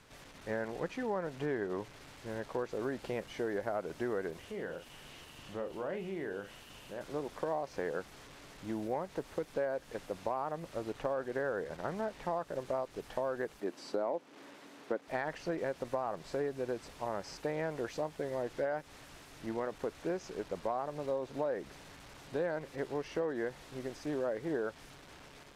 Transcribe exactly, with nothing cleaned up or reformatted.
And what you want to do, and of course I really can't show you how to do it in here, but right here, that little crosshair, you want to put that at the bottom of the target area. And I'm not talking about the target itself, but actually at the bottom. Say that it's on a stand or something like that. You want to put this at the bottom of those legs. Then it will show you, you can see right here,